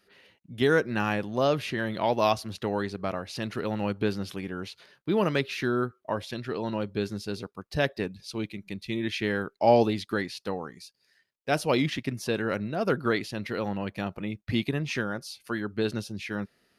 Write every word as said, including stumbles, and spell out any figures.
Garrett and I love sharing all the awesome stories about our Central Illinois business leaders. We want to make sure our Central Illinois businesses are protected so we can continue to share all these great stories. That's why you should consider another great Central Illinois company, Pekin Insurance, for your business insurance.